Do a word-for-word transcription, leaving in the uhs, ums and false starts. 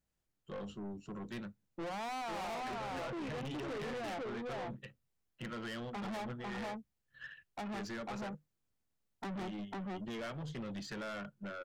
toda su, su rutina. ¡Wow! wow y, y, y, y nos veíamos, no teníamos ni idea de qué se iba a pasar. Ajá, y, ajá. y llegamos y nos dice la, la,